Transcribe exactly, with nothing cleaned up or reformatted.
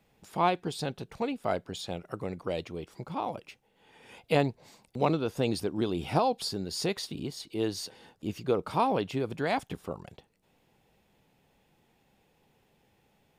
five percent to twenty-five percent are going to graduate from college. And one of the things that really helps in the sixties is if you go to college, you have a draft deferment.